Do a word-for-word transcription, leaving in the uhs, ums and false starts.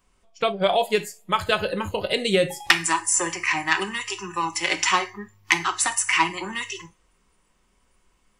Stopp, hör auf jetzt. Mach doch, mach doch Ende jetzt. Ein Satz sollte keine unnötigen Worte enthalten. Ein Absatz keine unnötigen.